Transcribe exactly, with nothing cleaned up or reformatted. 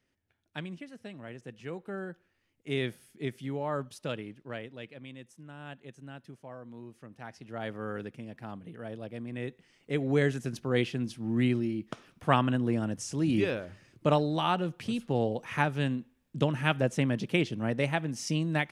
I mean, here's the thing, right? Is that Joker, if if you are studied, right? Like, I mean, it's not it's not too far removed from Taxi Driver or The King of Comedy, right? Like, I mean, it it wears its inspirations really prominently on its sleeve. Yeah. But a lot of people haven't don't have that same education, right? They haven't seen that